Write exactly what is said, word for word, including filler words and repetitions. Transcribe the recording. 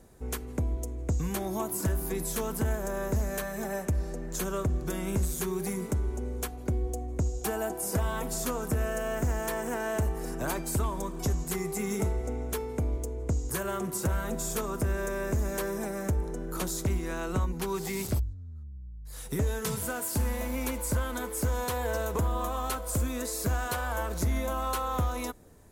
موهات سفید شده چرا به این زودی؟ دلت تنگ شده عکسامو که دیدی؟ دلم تنگ شده کاشکی الان بودی. یه روز از شیطنت با توی شهر جیای